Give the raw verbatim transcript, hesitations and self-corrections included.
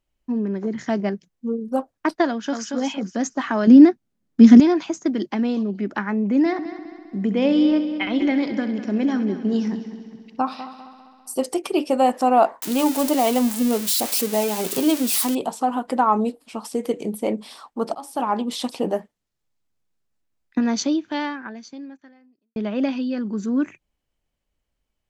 من غير خجل. بالظبط. حتى لو شخص واحد بس حوالينا بيخلينا نحس بالأمان، وبيبقى عندنا بداية عيلة نقدر نكملها ونبنيها. صح. بس تفتكري كده يا ترى ليه وجود العيلة مهم بالشكل ده؟ يعني ايه اللي بيخلي أثرها كده عميق في شخصية الإنسان وتأثر عليه بالشكل ده؟ أنا شايفة علشان مثلا إن العيلة هي الجذور